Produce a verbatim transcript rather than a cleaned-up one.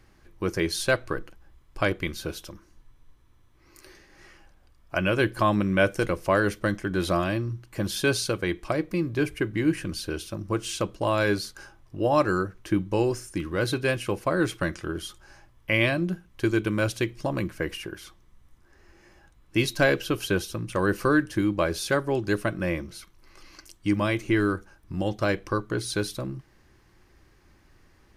with a separate piping system. Another common method of fire sprinkler design consists of a piping distribution system which supplies water to both the residential fire sprinklers and to the domestic plumbing fixtures. These types of systems are referred to by several different names. You might hear multi-purpose system,